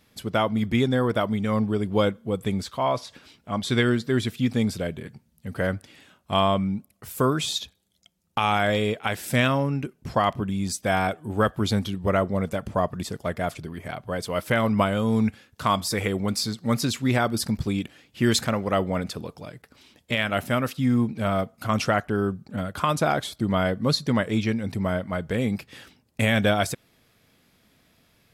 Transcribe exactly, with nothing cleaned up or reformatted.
without me being there, without me knowing really what what things cost. Um, so there's there's a few things that I did. Okay, um, first, I I found properties that represented what I wanted that property to look like after the rehab, right? So I found my own comps. Say, hey, once this, once this rehab is complete, here's kind of what I want it to look like. And I found a few uh, contractor uh, contacts through my mostly through my agent and through my my bank, and uh, I said,